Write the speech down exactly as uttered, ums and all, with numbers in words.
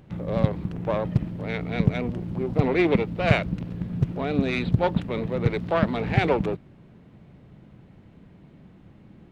Uh, and, and, and we were going to leave it at that. When the spokesman for the department handled it,